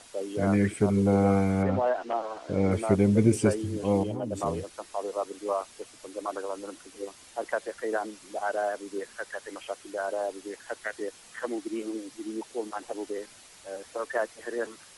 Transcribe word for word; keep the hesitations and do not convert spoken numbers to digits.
يعني في ال في الامبيدد سيستم اه بالظبط هركاتي قيلان العرب بدي هركاتي مشاكل العرب بدي هركاتي خمو جرين جرين يقول عن أبو بيه سوكاتي هرير